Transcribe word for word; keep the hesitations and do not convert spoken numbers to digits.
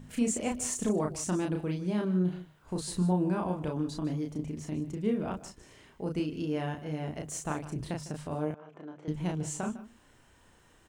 Det finns ett stråk som ändå går igen hos många av dem som jag hittills har intervjuat. Och det är ett starkt intresse för alternativ hälsa.